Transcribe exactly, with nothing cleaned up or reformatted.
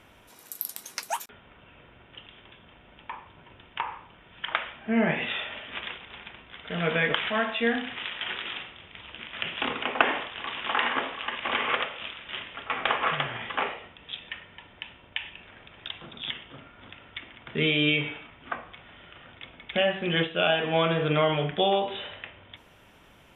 All right, got my bag of parts here. The passenger side one is a normal bolt.